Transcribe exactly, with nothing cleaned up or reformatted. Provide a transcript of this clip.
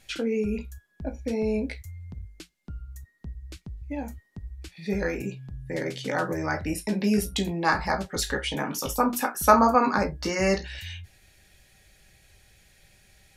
tree, I think. Yeah, very, very cute. I really like these. And these do not have a prescription on them. So some, some of them I did